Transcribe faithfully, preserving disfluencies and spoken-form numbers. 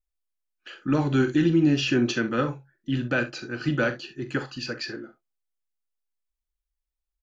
Lors de Elimination Chamber, ils battent Ryback et Curtis Axel.